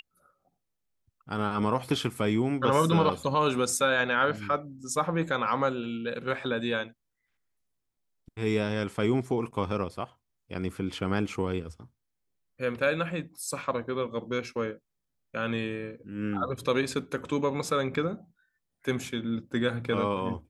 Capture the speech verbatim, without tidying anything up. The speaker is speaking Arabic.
انا ما روحتش الفيوم انا بس. برضو ما رحتهاش، بس يعني عارف حد صاحبي كان عمل الرحلة دي يعني. هي هي الفيوم فوق القاهرة صح؟ يعني في الشمال شوية صح؟ هي متهيألي ناحية الصحراء كده الغربية شوية يعني. امم. عارف طريق ستة أكتوبر مثلا كده، تمشي الاتجاه اه كده. اه.